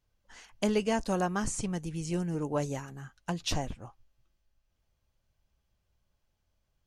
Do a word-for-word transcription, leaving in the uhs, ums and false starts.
È legato alla massima divisione uruguaiana, al Cerro.